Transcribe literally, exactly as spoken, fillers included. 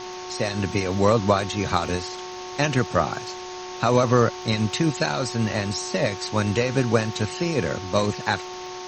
stand to be a worldwide jihadist enterprise. However, in two thousand six, when David went to theater, both at